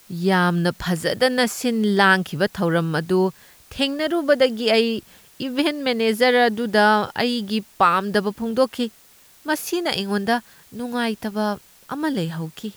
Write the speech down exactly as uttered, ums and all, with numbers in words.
ꯌꯥꯝꯅ ꯐꯖꯗꯅ ꯁꯤꯟ ꯂꯥꯡꯈꯤꯕ ꯊꯧꯔꯝ ꯑꯗꯨ ꯊꯦꯡꯅꯔꯨꯕꯗꯒꯤ ꯑꯩ ꯏꯚꯦꯟꯠ ꯃꯦꯅꯦꯖꯔ ꯑꯗꯨꯗ ꯑꯩꯒꯤ ꯄꯥꯝꯗꯕ ꯐꯣꯡꯗꯣꯛꯈꯤ꯫ ꯃꯁꯤꯅ ꯑꯩꯉꯣꯟꯗ ꯅꯨꯡꯉꯥꯏꯇꯕ ꯑꯃ ꯂꯩꯍꯧꯈꯤ꯫